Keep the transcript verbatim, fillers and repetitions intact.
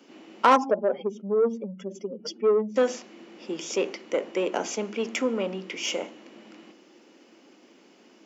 Asked about his most interesting experiences, he said that they are simply too many to share.